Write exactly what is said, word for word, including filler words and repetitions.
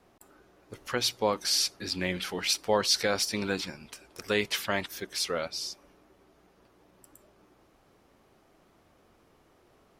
The press box is named for sportscasting legend, the late Frank Fixaras.